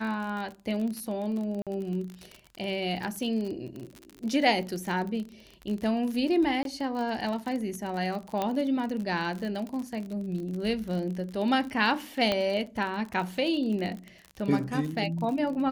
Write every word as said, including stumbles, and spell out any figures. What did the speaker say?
ter um sono, é, assim, direto, sabe? Então, vira e mexe, ela, ela faz isso. Ela, ela acorda de madrugada, não consegue dormir, levanta, toma café, tá? Cafeína. Toma Meu café, Deus. Come alguma